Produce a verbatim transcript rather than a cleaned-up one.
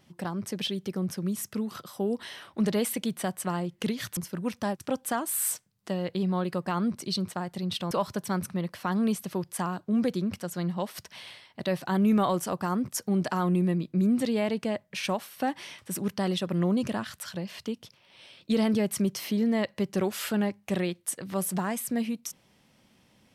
Grenzüberschreitung und zu Missbrauch gekommen. Unterdessen gibt es auch zwei Gerichts- und Verurteilungsprozesse. Der ehemalige Agent ist in zweiter Instanz zu achtundzwanzig Monaten Gefängnis, davon zehn unbedingt, also in Haft. Er darf auch nicht mehr als Agent und auch nicht mehr mit Minderjährigen arbeiten. Das Urteil ist aber noch nicht rechtskräftig. Ihr habt ja jetzt mit vielen Betroffenen geredet. Was weiss man heute?